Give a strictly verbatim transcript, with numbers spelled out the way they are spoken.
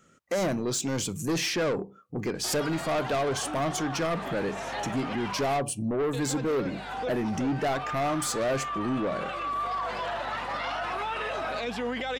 And listeners of this show will get a seventy-five dollars sponsored job credit to get your jobs more visibility at Indeed.com slash Blue Wire. Ezra, we got to